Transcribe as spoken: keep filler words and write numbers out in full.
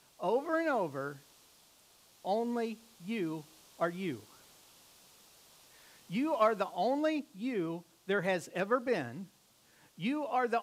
over and over, only you are you. You are the only you there has ever been. You are the